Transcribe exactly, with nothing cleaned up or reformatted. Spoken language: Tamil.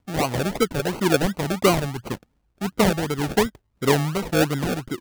நான் வருஷ கடைசியில தான் படிக்க ஆரம்பிச்சேன். இப்ப அதோட ரிசல்ட் ரொம்ப சோகமா இருக்கு.